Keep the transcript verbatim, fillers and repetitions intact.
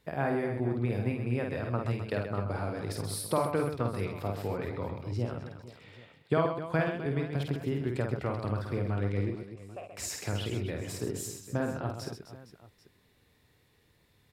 är ju en god mening med det. Man tänker att man behöver liksom starta upp någonting för att få det igång igen. Jag själv, ur mitt perspektiv, brukar inte prata om att schemalägga sex, kanske inledningsvis. Men att